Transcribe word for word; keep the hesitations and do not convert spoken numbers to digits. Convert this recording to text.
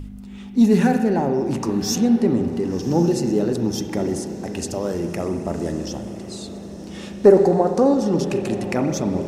y dejar de lado y conscientemente los nobles ideales musicales a que estaba dedicado un par de años antes. Pero como a todos los que criticamos a Mozart,